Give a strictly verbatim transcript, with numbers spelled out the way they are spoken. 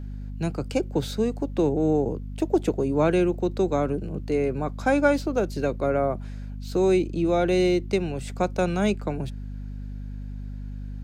なんか結構そういうことをちょこちょこ言われることがあるので、まあ、海外育ちだからそう言われても仕方ないかもしれない。